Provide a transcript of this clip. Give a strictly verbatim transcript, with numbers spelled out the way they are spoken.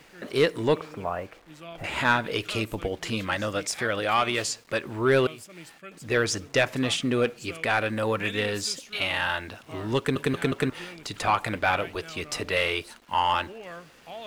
it looked like to have a capable team. I know that's fairly obvious, but really there's a definition to it. You've got to know what it is, and looking, looking, looking to talking about it with you today on